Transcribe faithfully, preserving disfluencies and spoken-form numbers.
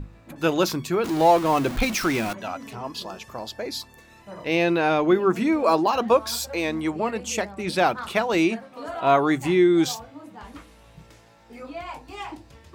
to listen to it, log on to patreon.com slash crawlspace. And uh, we review a lot of books, and you want to check these out. Kelly uh, reviews